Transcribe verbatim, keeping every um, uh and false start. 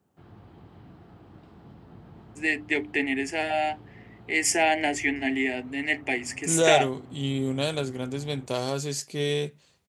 de, de obtener esa, esa nacionalidad en el país que está. Claro, y una de las grandes ventajas es que